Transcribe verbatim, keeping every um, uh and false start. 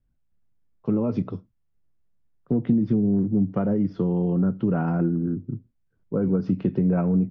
con lo básico. Como quien dice un, un paraíso natural o algo así que tenga